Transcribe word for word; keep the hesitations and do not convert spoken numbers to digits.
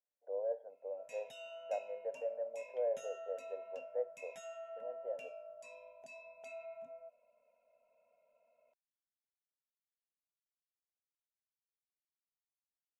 todo eso, entonces también depende mucho de, de, de, del contexto, ¿sí me entiendes?